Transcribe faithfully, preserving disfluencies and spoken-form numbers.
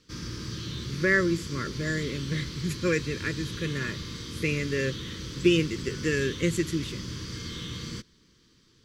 Very smart, very, very intelligent. I just could not stand the being the, the institution.